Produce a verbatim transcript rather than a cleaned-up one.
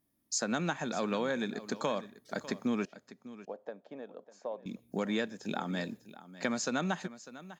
سنمنح الأولوية للابتكار التكنولوجي والتمكين الاقتصادي وريادة الأعمال، كما سنمنح